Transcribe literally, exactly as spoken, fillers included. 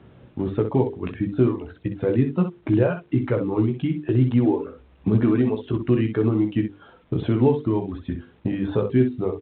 высококвалифицированных специалистов для экономики региона. Мы говорим о структуре экономики Свердловской области и, соответственно,